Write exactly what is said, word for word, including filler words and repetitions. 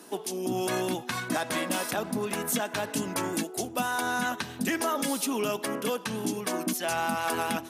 kapena takulitsa katundu kuba timamuchula kutotulutsa